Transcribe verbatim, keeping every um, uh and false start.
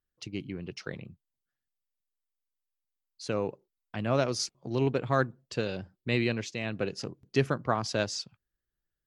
to get you into training. So I know that was a little bit hard to maybe understand, but it's a different process